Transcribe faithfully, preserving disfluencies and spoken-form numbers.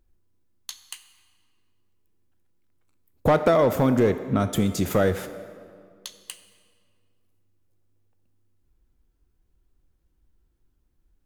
Quarter of hundred na twenty-five.